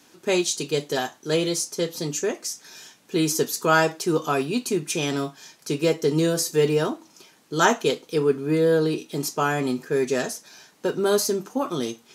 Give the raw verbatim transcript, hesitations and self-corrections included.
page to get the latest tips and tricks. Please subscribe to our YouTube channel to get the newest video. Like it, it would really inspire and encourage us. But most importantly,